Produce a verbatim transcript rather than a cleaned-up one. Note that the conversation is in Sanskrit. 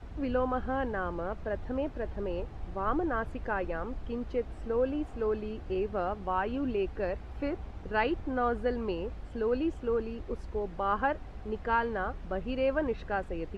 विलोमः नाम प्रथमे प्रथमे वामनासिकायां किञ्चित् स्लोली स्लोली एव वायु लेकर फिर राइट नोजल में स्लोली स्लोली उसको बाहर निकालना बहिरेव निष्कासयति।